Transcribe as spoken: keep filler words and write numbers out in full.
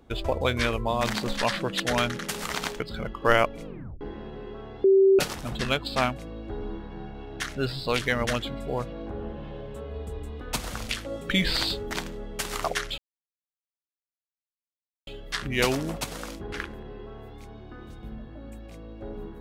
Just like the other mods, this is my first one. It's kind of crap. Until next time, this is a game I went to for. Peace out. Yo.